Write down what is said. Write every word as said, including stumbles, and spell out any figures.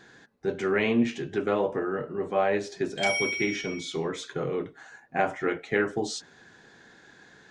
The deranged developer revised his application source code after a careful